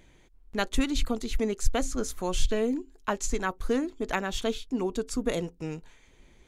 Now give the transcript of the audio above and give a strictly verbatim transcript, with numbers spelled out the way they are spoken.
Natürlich konnte ich mir nichts Besseres vorstellen, als den April mit einer schlechten Note zu beenden.